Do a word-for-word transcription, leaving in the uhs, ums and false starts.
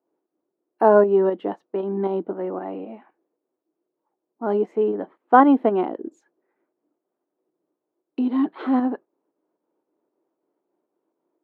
Oh, you were just being neighborly, were you? Well, you see, the funny thing is, you don't have